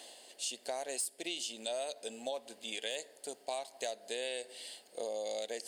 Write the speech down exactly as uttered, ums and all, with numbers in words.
și care sprijină în mod direct partea de uh, rețea